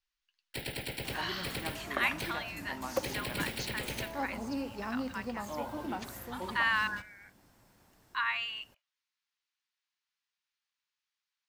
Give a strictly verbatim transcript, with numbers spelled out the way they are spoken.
I tell you that so much has surprised me about podcasting. Um, I